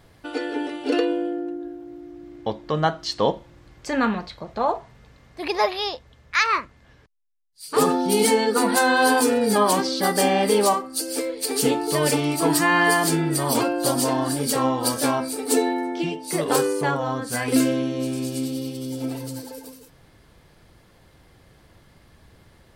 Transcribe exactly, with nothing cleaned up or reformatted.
夫ナッチと妻もちこと時々あんお昼ご飯のおしゃべりを一人ご飯のお供にどうぞ聞くお惣菜。